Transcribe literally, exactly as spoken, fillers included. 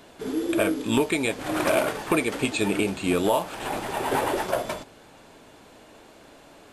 uh, looking at uh, putting a pigeon into your loft.